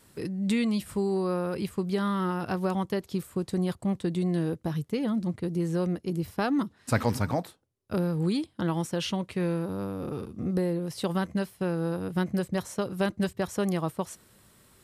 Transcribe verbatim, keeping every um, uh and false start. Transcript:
D'une, il faut, euh, il faut bien avoir en tête qu'il faut tenir compte d'une parité, hein, donc des hommes et des femmes. cinquante cinquante euh, Oui, alors en sachant que euh, ben, sur vingt-neuf, euh, vingt-neuf, perso- vingt-neuf personnes, il y aura forcément